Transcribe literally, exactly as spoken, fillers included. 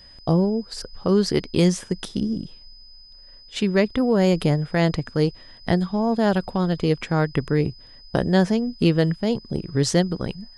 Oh, suppose it is the key. She raked away again frantically and hauled out a quantity of charred debris, but nothing even faintly resembling